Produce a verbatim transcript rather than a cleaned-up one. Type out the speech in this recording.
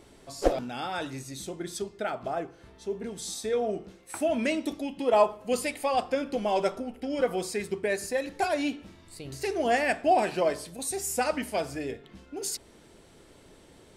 nossa análise, sobre o seu trabalho, sobre o seu fomento cultural. Você que fala tanto mal da cultura, vocês do P S L, tá aí. Sim. Você não é, porra, Joyce, você sabe fazer. Não